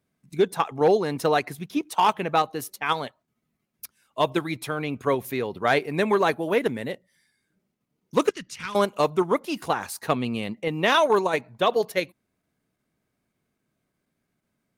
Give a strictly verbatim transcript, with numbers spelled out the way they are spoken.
good to- roll into like, because we keep talking about this talent of the returning pro field, right? And then we're like, well, wait a minute. Look at the talent of the rookie class coming in. And now we're like double take.